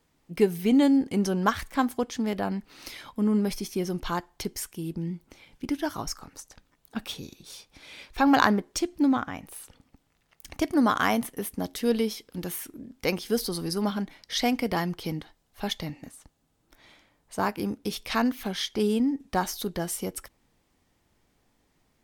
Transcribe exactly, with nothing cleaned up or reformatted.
gewinnen, in so einen Machtkampf rutschen wir dann. Und nun möchte ich dir so ein paar Tipps geben, wie du da rauskommst. Okay, ich fange mal an mit Tipp Nummer eins. Tipp Nummer eins ist natürlich, und das denke ich, wirst du sowieso machen, schenke deinem Kind Verständnis. Sag ihm, ich kann verstehen, dass du das jetzt